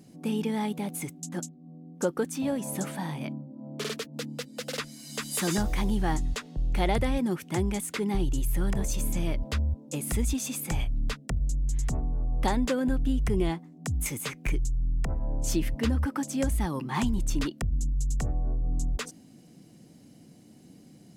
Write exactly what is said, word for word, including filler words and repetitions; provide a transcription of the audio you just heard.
っている間ずっと心地よいソファーへ。その鍵は体への負担が少ない理想の姿勢 S 字姿勢。感動のピークが続く至福の心地よさを毎日に。